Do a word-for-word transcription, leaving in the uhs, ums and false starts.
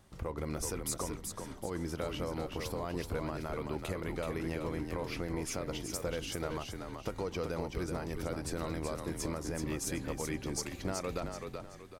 Program na srpskom. Ovim izražavamo poštovanje prema narodu Kemrigali i njegovim prošlim i sadašnjim starešinama. Također odajemo priznanje tradicionalnim vlasnicima zemlje i svih aboriđinskih naroda.